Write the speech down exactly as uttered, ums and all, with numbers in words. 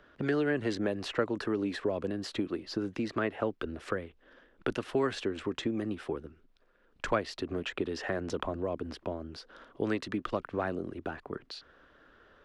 Miller and his men struggled to release Robin and Stuteley so that these might help in the fray, but the Forresters were too many for them. Twice did Much get his hands upon Robin's bonds, only to be plucked violently backwards.